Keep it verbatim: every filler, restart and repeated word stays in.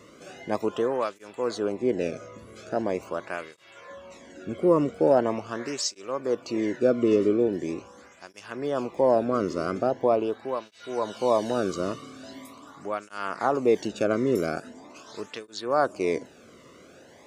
na kuteua viongozi wengine kama ifuatavyo. Mkuu wa mkoa na mhandisi Robert Gabriel Lumbi amehamia mkoa wa Mwanza, ambapo aliyekuwa mkuu wa mkoa wa Mwanza Bwana Albert Chalamila uteuzi wake